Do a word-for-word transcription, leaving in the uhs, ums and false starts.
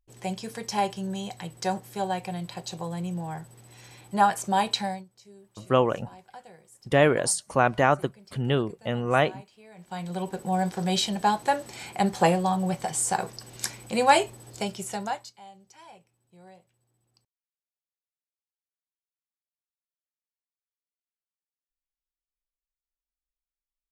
Thank you for tagging me. I don't feel like an untouchable anymore. Now it's my turn to rolling. Darius climbed out the canoe and light here and find a little bit more information about them and play along with us. So anyway, thank you so much, and tag, you're it.